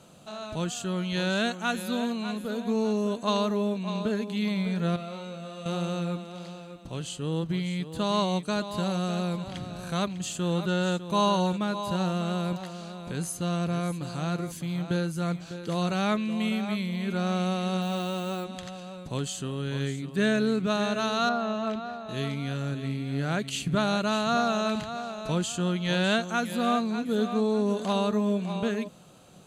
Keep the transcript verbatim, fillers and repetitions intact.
پاشوی از اون بگو آروم بگیرم، پاشو بی طاقتم خم شده قامتم، پسرم حرفی بزن دارم میمیرم. پاشو ای دل برم ای علی اکبرم، پاشو یه اذان بگو آروم بگیرم.